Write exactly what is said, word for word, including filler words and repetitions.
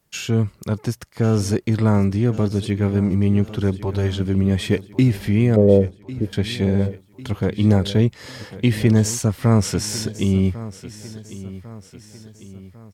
Artystka z Irlandii o bardzo ciekawym imieniu, które bodajże wymienia się Aoife, ale pisze się trochę inaczej. Aoife Nessa Francis i